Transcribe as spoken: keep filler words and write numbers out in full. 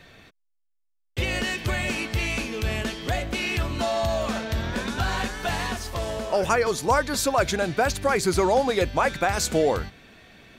Ohio's largest selection and best prices are only at Mike Bass Ford.